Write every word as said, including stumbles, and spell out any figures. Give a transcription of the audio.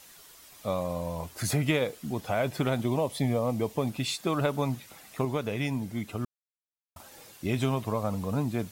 어, 두세 개, 뭐, 다이어트를 한 적은 없으면 몇 번 이렇게 시도를 해본 결과 내린 그 결론, 예전으로 돌아가는 거는 이제